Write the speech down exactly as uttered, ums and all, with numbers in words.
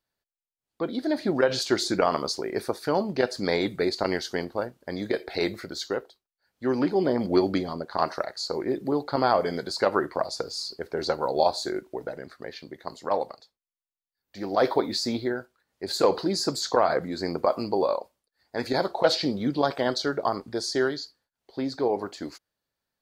But even if you register pseudonymously, if a film gets made based on your screenplay and you get paid for the script, your legal name will be on the contract, so it will come out in the discovery process if there's ever a lawsuit where that information becomes relevant. Do you like what you see here? If so, please subscribe using the button below. And if you have a question you'd like answered on this series, please go over to